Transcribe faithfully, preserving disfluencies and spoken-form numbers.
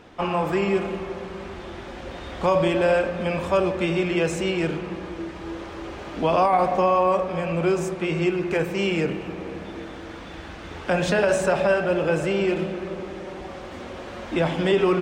النظير قبل من خلقه اليسير وأعطى من رزقه الكثير. أنشأ السحاب الغزير يحمل